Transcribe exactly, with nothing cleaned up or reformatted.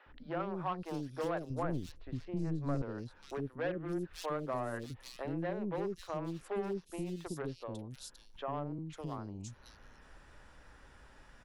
Young Hawkins go at once to see his mother, with Redruth for a guard, and then both come full speed to Bristol. John Trelawney.